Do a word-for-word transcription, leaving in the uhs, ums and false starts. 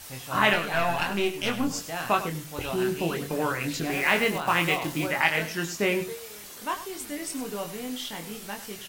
I don't know. I mean, it was fucking painfully boring to me. I didn't find it to be that interesting.